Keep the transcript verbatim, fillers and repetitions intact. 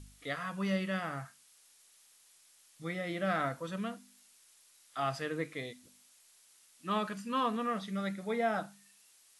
que, ah, voy a ir a, voy a ir a, ¿cómo se llama? A hacer de que, no, que, no, no, no, sino de que voy a,